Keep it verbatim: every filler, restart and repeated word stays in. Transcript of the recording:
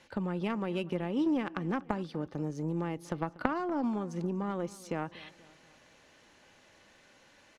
Моя, моя героиня, она поет, она занимается вокалом, занималась